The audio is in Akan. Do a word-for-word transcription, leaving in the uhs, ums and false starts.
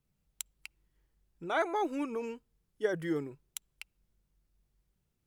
Nine mmɔho num yɛ aduonu.